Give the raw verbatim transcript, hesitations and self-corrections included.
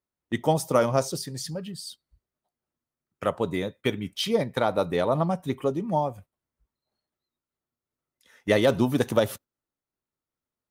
e constrói um raciocínio em cima disso, para poder permitir a entrada dela na matrícula do imóvel. E aí a dúvida que vai